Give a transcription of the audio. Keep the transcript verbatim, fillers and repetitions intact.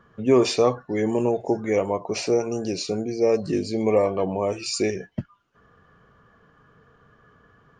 byose hakubiyemo no kukubwira amakosa n'ingeso mbi zagiye zimuranga mu hahise he.